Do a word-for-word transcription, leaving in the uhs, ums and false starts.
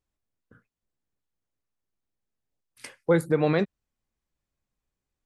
Pues de momento,